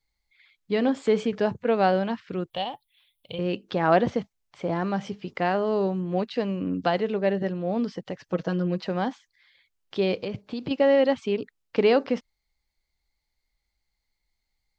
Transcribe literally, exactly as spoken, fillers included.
Yo no sé si tú has probado una fruta eh, que ahora se, se ha masificado mucho en varios lugares del mundo, se está exportando mucho más, que es típica de Brasil. Creo que